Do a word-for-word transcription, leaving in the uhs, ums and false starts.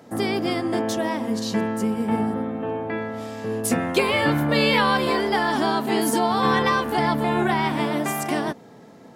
Sit in the trash you did. To give me all your love is all I've ever asked.